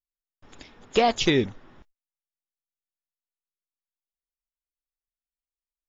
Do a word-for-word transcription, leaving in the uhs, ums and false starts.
Catch him!